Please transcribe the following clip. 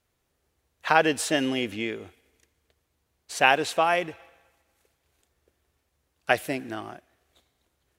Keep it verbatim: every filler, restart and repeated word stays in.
How did sin leave you? Satisfied? I think not.